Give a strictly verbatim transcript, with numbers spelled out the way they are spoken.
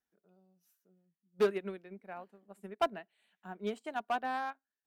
byl jednou jeden král, to vlastně vypadne. A mě ještě napadá,